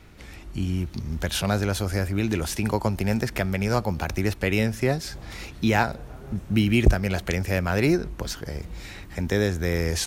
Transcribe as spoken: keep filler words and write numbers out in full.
y personas de la sociedad civil de los cinco continentes que han venido a compartir experiencias y a vivir también la experiencia de Madrid, pues eh, gente desde